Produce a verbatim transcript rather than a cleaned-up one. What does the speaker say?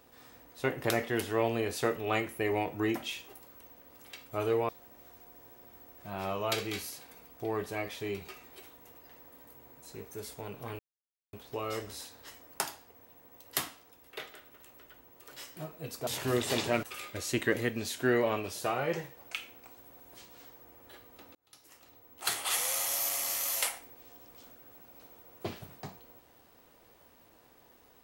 Certain connectors are only a certain length, they won't reach other ones. Uh, a lot of these boards actually, let's see if this one unplugs. Oh, it's got a screw sometimes, a secret hidden screw on the side.